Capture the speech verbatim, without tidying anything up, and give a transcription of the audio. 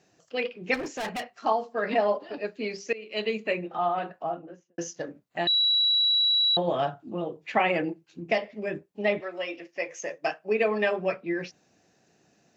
Give us a call for help if you see anything odd on the system, and we'll, uh, we'll try and get with Neighborly to fix it, but we don't know what you're